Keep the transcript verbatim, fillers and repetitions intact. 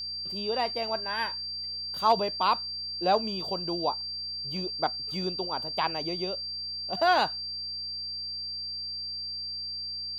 ทีก็ได้แจ้งวัฒนะเข้าไปปั๊บแล้วมีคนดูอ่ะยืนแบบยืนตรงอัศจรรย์อ่ะเยอะๆ